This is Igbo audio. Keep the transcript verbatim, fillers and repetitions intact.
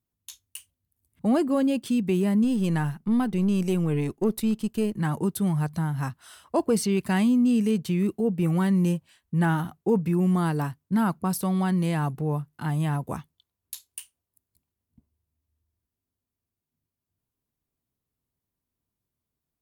onweghị onye ka ibe ya n'ihi na mmadụ niile nwere otu ikike na otu nhatanha. O kwesịrị ka anyị niile jiri obi nwanne na obi umeala na-akpaso nwanne abụọ anyị agwa.